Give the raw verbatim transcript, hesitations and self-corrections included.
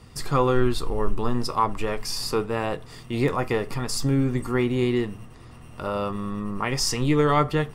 colors or blends objects so that you get like a kind of smooth gradiated um, I guess singular object.